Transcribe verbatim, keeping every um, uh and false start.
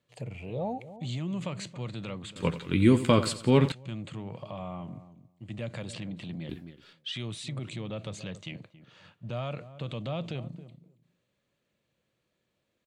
Rău? Eu nu fac sport de dragul sportului. Eu fac sport pentru a vedea care sunt limitele mele. Și eu sigur că eu odată să le ating. Dar, totodată,